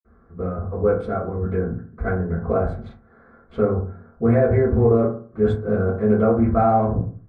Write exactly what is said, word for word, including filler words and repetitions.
uh, a website where we're doing training their classes. So we have here pulled up just uh, an Adobe file